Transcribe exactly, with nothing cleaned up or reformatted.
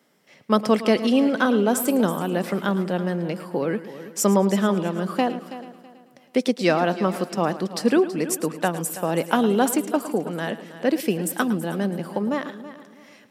Man tolkar in alla signaler från andra människor som om det handlar om en själv. Vilket gör att man får ta ett otroligt stort ansvar i alla situationer där det finns andra människor med.